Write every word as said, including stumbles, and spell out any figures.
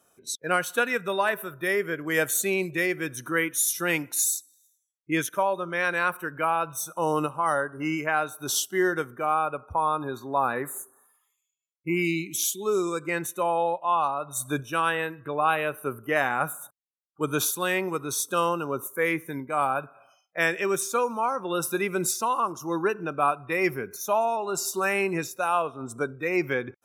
In our study of the life of David, we have seen David's great strengths. He is called a man after God's own heart. He has the Spirit of God upon his life. He slew against all odds the giant Goliath of Gath with a sling, with a stone, and with faith in God. And it was so marvelous that even songs were written about David. Saul has slain his thousands, but David